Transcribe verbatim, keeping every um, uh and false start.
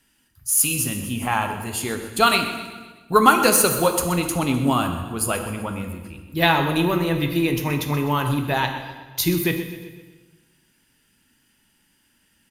season he had this year. Johnny, remind us of what twenty twenty-one was like when he won the M V P. Yeah, when he won the M V P in twenty twenty-one, he bat two fifty.